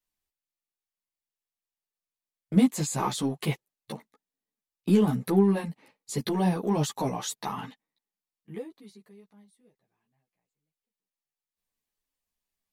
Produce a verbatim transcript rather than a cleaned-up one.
Metsässä asuu kettu. Illan tullen se tulee ulos kolostaan. Löytyisikö jotain syötävää?